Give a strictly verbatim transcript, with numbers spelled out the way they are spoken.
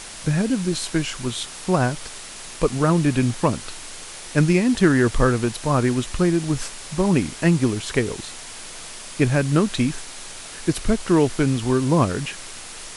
The head of this fish was flat, but rounded in front, and the anterior part of its body was plated with bony, angular scales. It had no teeth, its pectoral fins were large,